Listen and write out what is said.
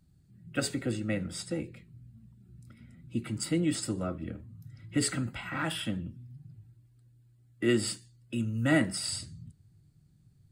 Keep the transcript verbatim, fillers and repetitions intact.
just because you made a mistake. He continues to love you. His compassion is immense.